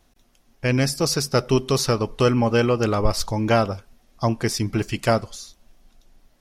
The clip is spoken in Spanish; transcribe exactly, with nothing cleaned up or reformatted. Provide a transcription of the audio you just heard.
En estos estatutos se adoptó el modelo de la Vascongada, aunque simplificados.